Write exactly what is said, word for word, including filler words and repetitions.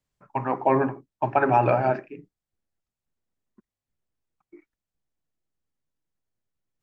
কোন কোন কোম্পানি ভালো হয় আর কি।